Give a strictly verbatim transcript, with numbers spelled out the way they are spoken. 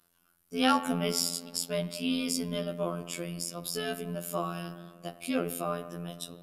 The alchemist spent years in their laboratories observing the fire that purified the metal.